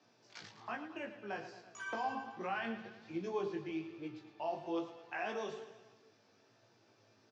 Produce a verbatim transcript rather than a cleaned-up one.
one hundred plus top ranked university which offers aerospace